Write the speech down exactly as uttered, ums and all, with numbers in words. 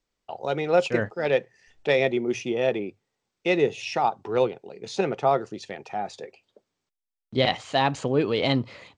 I mean, let's sure. give credit to Andy Muschietti. It is shot brilliantly. The cinematography is fantastic. Yes, absolutely. And